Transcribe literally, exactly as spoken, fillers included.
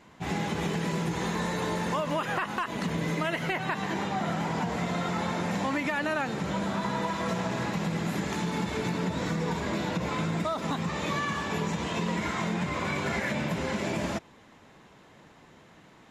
Oh, mali. Pumiga na lang. Oh.